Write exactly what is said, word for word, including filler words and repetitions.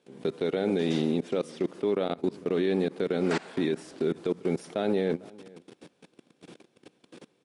Te tereny i infrastruktura, uzbrojenie terenów jest w dobrym stanie.